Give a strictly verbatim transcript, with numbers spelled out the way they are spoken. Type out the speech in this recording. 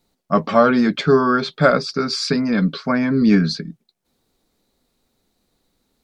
A party of tourists passed us, singing and playing music.